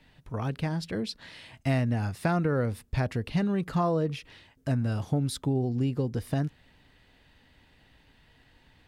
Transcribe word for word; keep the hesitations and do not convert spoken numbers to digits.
broadcasters and uh, founder of Patrick Henry College and the Homeschool Legal Defense.